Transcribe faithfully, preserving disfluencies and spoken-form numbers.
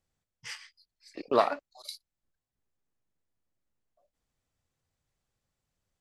Sei lá.